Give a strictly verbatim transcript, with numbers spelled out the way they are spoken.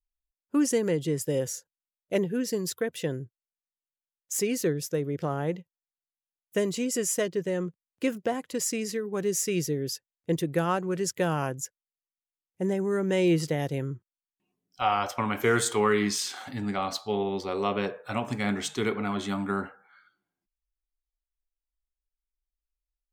"Whose image is this, and whose inscription?" "Caesar's," they replied. Then Jesus said to them, "Give back to Caesar what is Caesar's, and to God what is God's." And they were amazed at him. Uh, it's one of my favorite stories in the Gospels. I love it. I don't think I understood it when I was younger.